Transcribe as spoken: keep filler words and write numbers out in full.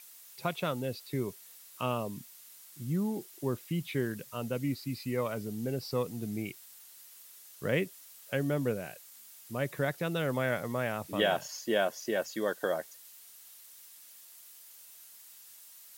touch on this too. Um, you were featured on W C C O as a Minnesotan to meet, right? I remember that. Am I correct on that, or am I am I off on yes, that? Yes, yes, yes. You are correct.